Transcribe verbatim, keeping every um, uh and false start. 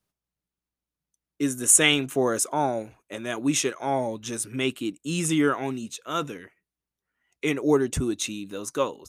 is the same for us all, and that we should all just make it easier on each other in order to achieve those goals.